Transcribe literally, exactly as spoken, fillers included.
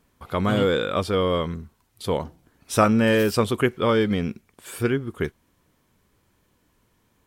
kan man ju, mm. alltså så. Sen, sen så klipp, har ju min fru klippt